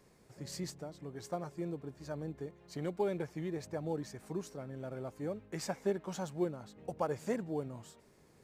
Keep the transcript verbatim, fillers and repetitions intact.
narcisistas lo que están haciendo precisamente, si no pueden recibir este amor y se frustran en la relación, es hacer cosas buenas o parecer buenos.